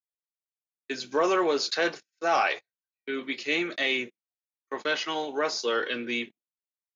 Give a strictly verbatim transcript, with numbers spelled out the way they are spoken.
His brother was Ted Thye, who became a professional wrestler in the